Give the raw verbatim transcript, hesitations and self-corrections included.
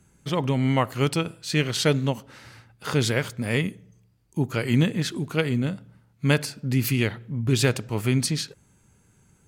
Dat is ook door Mark Rutte zeer recent nog gezegd. Nee, Oekraïne is Oekraïne met die vier bezette provincies.